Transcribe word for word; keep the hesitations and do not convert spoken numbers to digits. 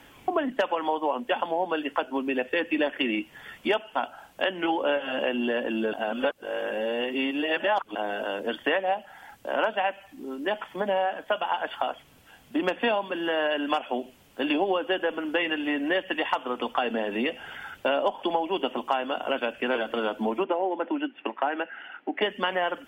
هم اللي تابعوا الموضوع نتاعهم وهم اللي قدموا الملفات إلى آخره. يبقى أنه إرسالها رجعت ناقص منها سبعة أشخاص بما فيهم المرحوم اللي هو زاد من بين الناس اللي حضرت القائمة هذه. أخته موجودة في القائمة، رجعت كي رجعت رجعت موجودة، هو ما توجدش في القائمة، وكانت معناها رد